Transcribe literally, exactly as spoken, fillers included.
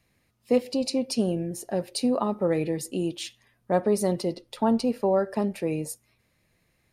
Fifty-two teams of two operators each represented twenty-four countries.